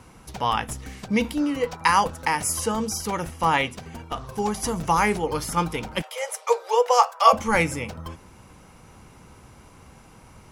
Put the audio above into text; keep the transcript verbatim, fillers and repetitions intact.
spots, making it out as some sort of fight uh, for survival or something against a robot uprising.